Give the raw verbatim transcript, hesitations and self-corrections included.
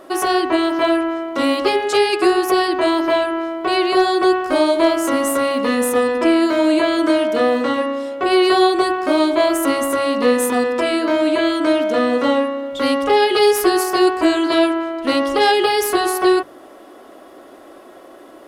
Güzel bahar, gelince güzel bahar, bir yanık hava sesiyle sanki uyanır dağlar. Bir yanık hava sesiyle sanki uyanır dağlar. Renklerle süslü kırlar, renklerle süslü